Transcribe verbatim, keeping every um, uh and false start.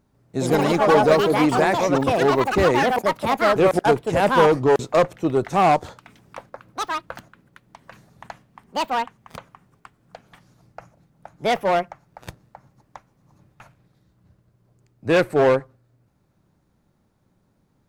is going to equal delta V vacuum over K. Therefore, the kappa goes up to the top. Therefore, therefore, therefore,